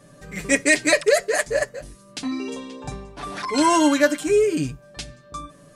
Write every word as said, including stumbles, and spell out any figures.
Ooh, we got the key.